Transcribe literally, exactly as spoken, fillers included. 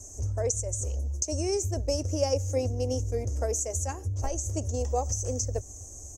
Processing. To use the B P A-free mini food processor, place the gearbox into the